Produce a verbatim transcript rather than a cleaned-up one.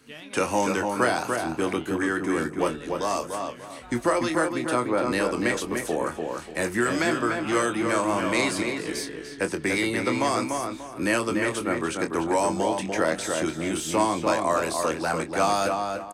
to hone their craft and build a career doing what they love. You've probably heard me talk about Nail the Mix before, and if you're a member, you already know how amazing it is. At the beginning of the month, Nail the Mix members get the raw multi-tracks to a new song by artists like Lamb of God,